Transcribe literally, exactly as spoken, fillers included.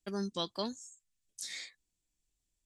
un poco.